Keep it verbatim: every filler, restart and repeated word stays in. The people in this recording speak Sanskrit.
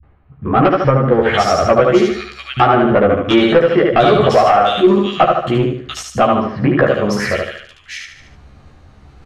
मनस्सन्तोषः भवति अनन्तरम् एकस्य अनुभवः किम् अस्ति तं स्वीकर्तुं शक्यते।